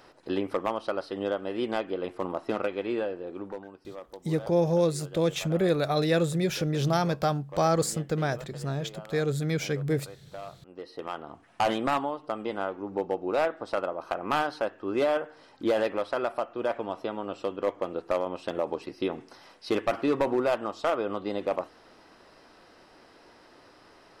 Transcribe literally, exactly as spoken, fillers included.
Le informamos a la señora Medina que la información requerida desde el Grupo Municipal Popular... Якого то чмирили, але я розумів, що між нами там пару сантиметрів, знаєш, тобто я розумів, що якби... Animamos también al Grupo Popular pues a trabajar más, a estudiar y a desglosar las facturas como hacíamos nosotros cuando estábamos en la oposición. Si el Partido Popular no sabe o no tiene capacidad